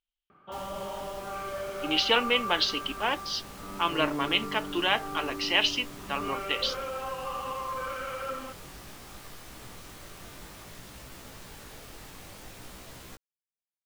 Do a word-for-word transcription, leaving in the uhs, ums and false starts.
Inicialment van ser equipats amb l'armament capturat a l'exèrcit del nord-est.